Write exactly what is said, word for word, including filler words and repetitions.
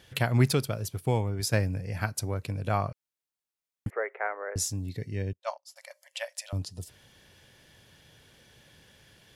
And we talked about this before, where we were saying that it had to work in the dark. Infrared cameras, and you got your dots that get projected onto the